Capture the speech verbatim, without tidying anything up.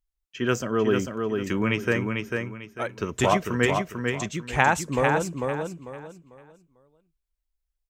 She doesn't really, she doesn't really do anything, do anything, do anything uh, to the plot. Did you for me? Did you for me? Did you cast Merlin? Merlin? Merlin?